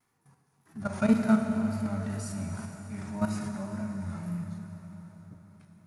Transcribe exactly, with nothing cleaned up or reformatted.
The python was not a snake, it was a rodent.